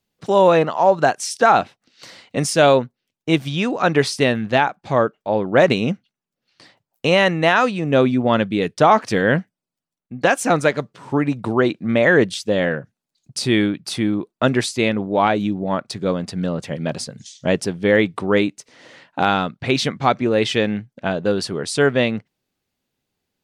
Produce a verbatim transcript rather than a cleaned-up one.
ploy and all of that stuff. And so if you understand that part already, and now you know you want to be a doctor, that sounds like a pretty great marriage there to to understand why you want to go into military medicine, right? It's a very great um, patient population, uh, those who are serving.